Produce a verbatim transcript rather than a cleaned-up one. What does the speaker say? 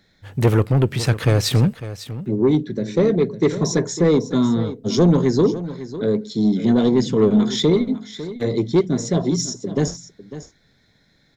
Développement depuis sa création. Oui, tout à fait. Mais écoutez, France Accès est un jeune réseau euh, qui vient d'arriver sur le marché euh, et qui est un service d'assistance